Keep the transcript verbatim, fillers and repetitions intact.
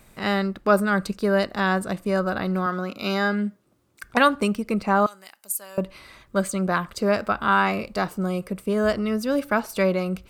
and wasn't articulate as I feel that I normally am. I don't think you can tell in the episode listening back to it, but I definitely could feel it, and it was really frustrating.